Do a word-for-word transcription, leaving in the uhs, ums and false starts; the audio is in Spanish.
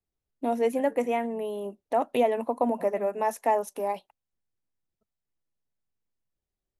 No sé, siento que sean mi top y a lo mejor como que de los más caros que hay.